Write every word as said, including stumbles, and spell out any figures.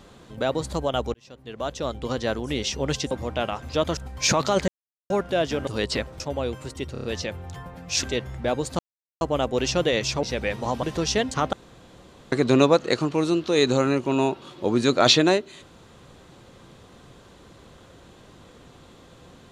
ব্যবস্থাপনা পরিষদ নির্বাচন দু হাজার উনিশ অনুষ্ঠিত ভোটাররা যত সকাল থেকে ভোট দেওয়ার জন্য হয়েছে সময় উপস্থিত হয়েছে। সিটের ব্যবস্থাপনা পরিষদে হিসেবে মোহাম্মদ হোসেন ছাতাকে ধন্যবাদ। এখন পর্যন্ত এই ধরনের কোনো অভিযোগ আসে নাই।